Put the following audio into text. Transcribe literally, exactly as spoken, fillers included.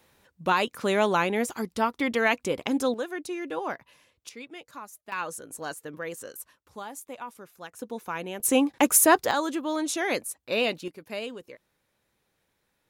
Byte Clear aligners are doctor-directed and delivered to your door. Treatment costs thousands less than braces. Plus, they offer flexible financing, accept eligible insurance, and you can pay with your